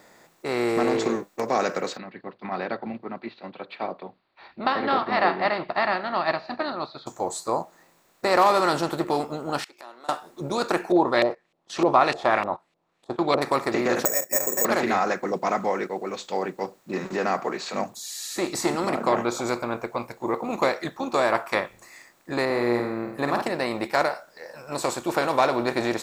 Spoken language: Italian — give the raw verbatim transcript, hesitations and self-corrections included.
E... Ma non sull'ovale però, se non ricordo male, era comunque una pista, un tracciato. Ma no, era, era, in, era, no, no, era sempre nello stesso posto, però avevano aggiunto tipo un, una chicane, ma due o tre curve sull'ovale c'erano. Se tu guardi qualche video... Sì, cioè, era, era, era finale, quello parabolico, quello storico di Indianapolis, no? Sì, sì, non mi ricordo adesso esattamente quante curve. Comunque il punto era che le, le macchine da IndyCar, non so, se tu fai un ovale vuol dire che giri